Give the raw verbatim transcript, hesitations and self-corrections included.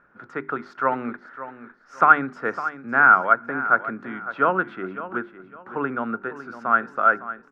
particularly strong scientist now. I think I can do geology with pulling on the bits of science that I